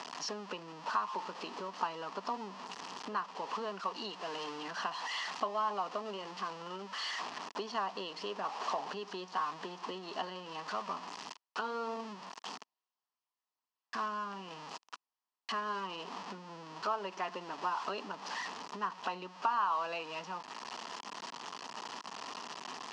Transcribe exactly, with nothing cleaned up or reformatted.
ซึ่งเป็นภาพปกติทั่วไปเราก็ต้องหนักกว่าเพื่อนเขาอีกอะไรอย่างเงี้ยค่ะเพราะว่าเราต้องเรียนทั้งวิชาเอกที่แบบของพี่ปีสามปีสี่อะไรอย่างเงี้ยก็แบบเออใช่ใช่อืมก็เลยกลายเป็นแบบว่าเอ้ยแบบหนักไปหรือเปล่าอะไรอย่างเงี้ยชอบ